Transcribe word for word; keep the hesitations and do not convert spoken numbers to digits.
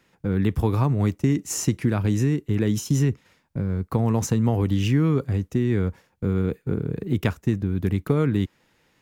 euh, les programmes ont été sécularisés et laïcisés. Euh, quand l'enseignement religieux a été euh, euh, écarté de, de l'école et